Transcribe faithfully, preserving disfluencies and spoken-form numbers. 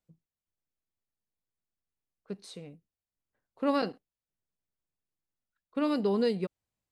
그치. 그러면, 그러면 너는